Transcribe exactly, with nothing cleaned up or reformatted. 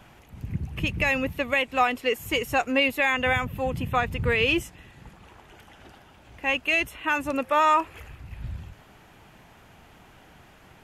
Keep going with the red line till it sits up, moves around around forty-five degrees. Okay, good. Hands on the bar.